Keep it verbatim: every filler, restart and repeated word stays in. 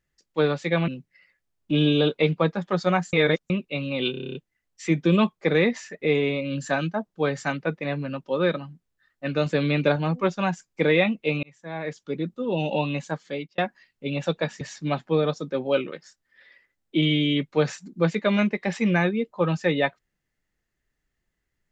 pues básicamente, l- en cuántas personas creen en el... Si tú no crees en Santa, pues Santa tiene menos poder, ¿no? Entonces, mientras más personas crean en ese espíritu o, o en esa fecha, en esa ocasión, más poderoso te vuelves. Y pues básicamente casi nadie conoce a Jack.